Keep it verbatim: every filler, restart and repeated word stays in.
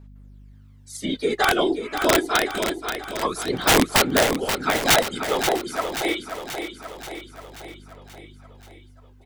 司機大佬，該快啲！頭先喺粉嶺皇后街跌到部手機。